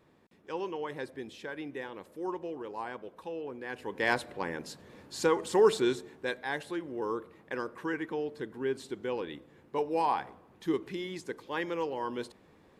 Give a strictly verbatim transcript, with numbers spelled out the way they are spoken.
Illinois has been shutting down affordable, reliable coal and natural gas plants, so sources that actually work and are critical to grid stability. But why? To appease the climate alarmists